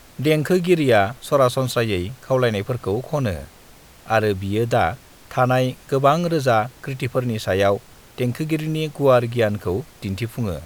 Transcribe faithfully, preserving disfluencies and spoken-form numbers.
देंखोगिरिया सरासनस्रायै खावलायनायफोरखौ खनो, आरो बियो दा थानाय गोबां रोजा कृतिफोरनि सायाव देंखोगिरिनि गुवार गियानखौ दिन्थिफुङो।